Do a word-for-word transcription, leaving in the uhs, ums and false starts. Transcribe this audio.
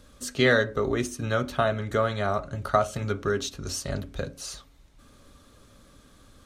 scared but wasted no time in going out and crossing the bridge to the sand pits.